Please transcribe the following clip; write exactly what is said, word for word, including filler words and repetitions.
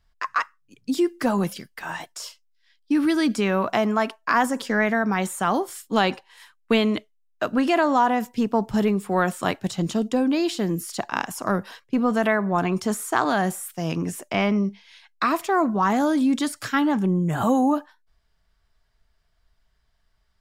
I, you go with your gut. You really do. And like as a curator myself, like when we get a lot of people putting forth like potential donations to us or people that are wanting to sell us things. And after a while, you just kind of know